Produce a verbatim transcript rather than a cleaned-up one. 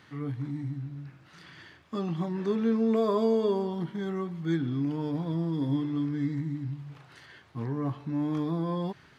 الرحيم الحمد لله رب العالمين الرحمن